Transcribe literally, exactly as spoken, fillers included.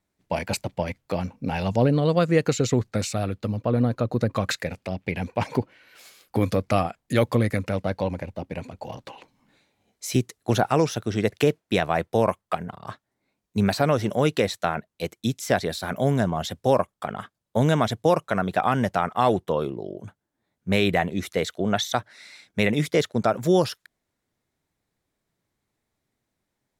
paikasta paikkaan näillä valinnoilla, vai viekö se suhteessa älyttömän paljon aikaa, kuten kaksi kertaa pidempään kuin, kuin tota joukkoliikenteellä tai kolme kertaa pidempään kuin autolla. Sitten kun sä alussa kysyit, että keppiä vai porkkanaa, niin mä sanoisin oikeastaan, että itse asiassahan ongelma on se porkkana. Ongelma on se porkkana, mikä annetaan autoiluun meidän yhteiskunnassa. Meidän yhteiskunta on vuosi